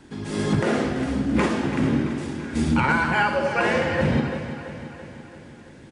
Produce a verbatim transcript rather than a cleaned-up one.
I have a friend.